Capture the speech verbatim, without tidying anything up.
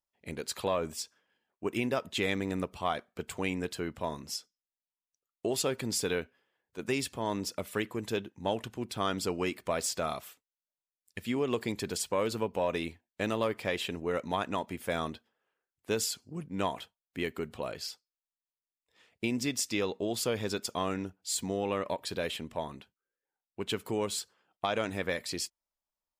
and its clothes would end up jamming in the pipe between the two ponds. Also consider that these ponds are frequented multiple times a week by staff. If you were looking to dispose of a body in a location where it might not be found, this would not be a good place. N Z Steel also has its own smaller oxidation pond, which of course I don't have access to.